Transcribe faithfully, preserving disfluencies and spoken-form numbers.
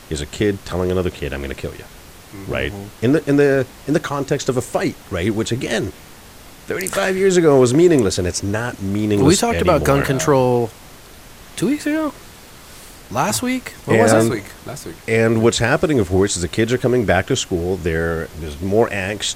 is a kid telling another kid, I'm going to kill you. Mm-hmm. Right? In the in the in the context of a fight, right? Which again, thirty-five years ago was meaningless, and it's not meaningless We talked anymore. about gun control two weeks ago? Last week? What and, was last week? Last week. And what's happening, of course, is the kids are coming back to school. There, there's more angst